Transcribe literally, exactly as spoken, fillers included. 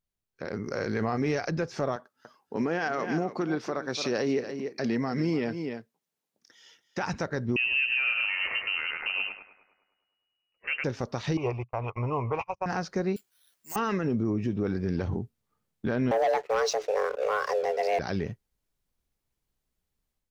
الإمامية عدة فرق، وما مو كل الفرق الشيعية الإمامية تعتقد الفطحية اللي كانوا يؤمنون بالحسن العسكري ما آمنوا بوجود ولد له، لأنه ما شفنا ما عليه.